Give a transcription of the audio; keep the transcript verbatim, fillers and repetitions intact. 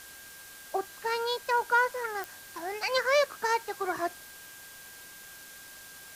お使いに行ったお母さんがそんなに早く帰ってくるはず